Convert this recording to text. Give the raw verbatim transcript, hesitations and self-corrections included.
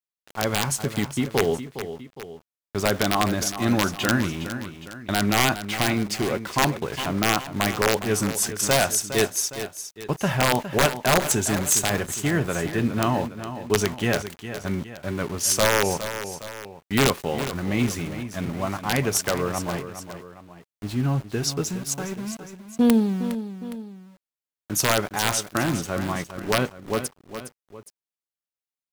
I've asked a few people, because I've been on this inward journey, and I'm not trying to accomplish. I'm not, my goal isn't success. It's, what the hell, what else is inside of here that I didn't know was a gift, and, and it was so beautiful and amazing. And when I discovered, I'm like, did you know this was inside of me? And so I've asked friends, I'm like, what, what's, what's, what's,